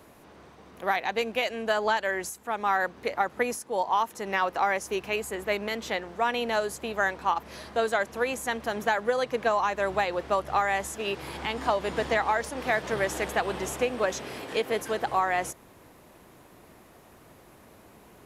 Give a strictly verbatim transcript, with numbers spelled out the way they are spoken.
Right. I've been getting the letters from our, our preschool often now with R S V cases. They mention runny nose, fever, and cough. Those are three symptoms that really could go either way with both R S V and COVID, but there are some characteristics that would distinguish if it's with R S V.